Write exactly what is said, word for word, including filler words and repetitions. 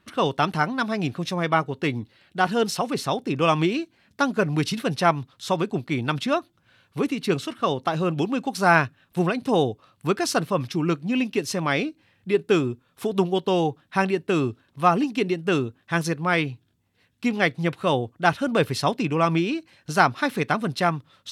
Xuất khẩu tám tháng năm hai nghìn không trăm hai mươi ba của tỉnh đạt hơn sáu phẩy sáu tỷ đô la Mỹ, tăng gần mười chín phần trăm so với cùng kỳ năm trước. Với thị trường xuất khẩu tại hơn bốn mươi quốc gia, vùng lãnh thổ với các sản phẩm chủ lực như linh kiện xe máy, điện tử, phụ tùng ô tô, hàng điện tử và linh kiện điện tử, hàng dệt may. Kim ngạch nhập khẩu đạt hơn bảy phẩy sáu tỷ đô la Mỹ, giảm hai phẩy tám phần trăm